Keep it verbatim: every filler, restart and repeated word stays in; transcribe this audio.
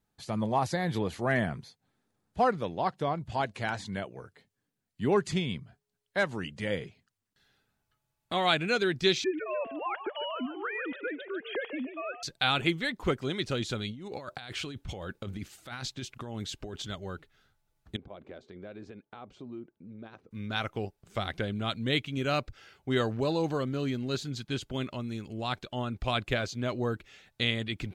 on the Los Angeles Rams, part of the Locked On Podcast Network. Your team every day. All right, another edition out. Hey, very quickly, let me tell you something. You are actually part of the fastest growing sports network in podcasting. That is an absolute mathematical fact. I am not making it up. We are well over a million listens at this point on the Locked On Podcast Network, and it can